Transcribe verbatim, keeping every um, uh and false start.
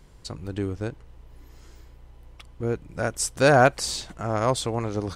something to do with it. But that's that. Uh, I also wanted to